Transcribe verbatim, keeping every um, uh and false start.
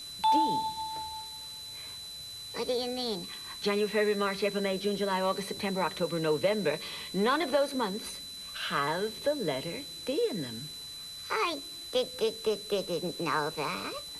D. What do you mean? January, February, March, April, May, June, July, August, September, October, November. None of those months have the letter D in them. I did, did, did, didn't know that.